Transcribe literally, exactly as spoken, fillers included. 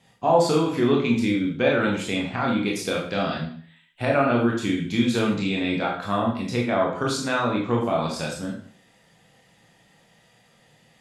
Also, if you're looking to better understand how you get stuff done, head on over to do zone D N A dot com and take our personality profile assessment.